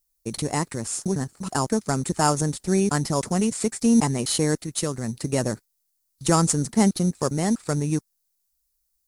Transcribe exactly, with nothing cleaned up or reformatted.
to actress Gwyneth Paltrow from two thousand three until twenty sixteen, and they shared two children together. Johnson's penchant for men from the U